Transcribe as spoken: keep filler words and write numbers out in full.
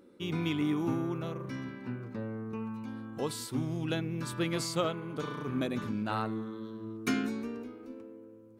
I miljoner, och solen springer sönder med en knall.